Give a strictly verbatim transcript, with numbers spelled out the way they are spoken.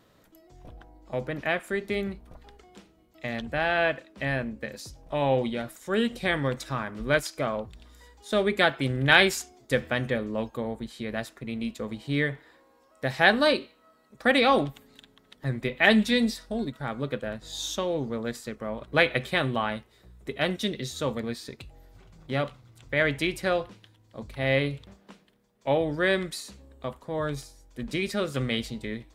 Open everything. And that and this. Oh yeah, free camera time. Let's go. So we got the nice Defender logo over here. That's pretty neat over here. The headlight, pretty old. And the engines, holy crap, look at that. So realistic, bro. Like, I can't lie. The engine is so realistic. Yep, very detailed. Okay. Old rims, of course. The detail is amazing, dude.